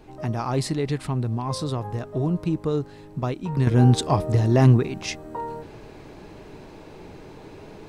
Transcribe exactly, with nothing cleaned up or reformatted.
and are isolated from the masses of their own people by ignorance of their language.